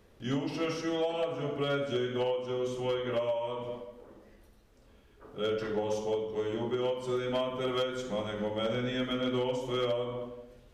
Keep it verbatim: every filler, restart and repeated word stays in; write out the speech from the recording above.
I ušavši u lađu pređe i dođe u svoj grad. Reče Gospod koji ljubi oca i mater većma nego mene, nije mene dostojan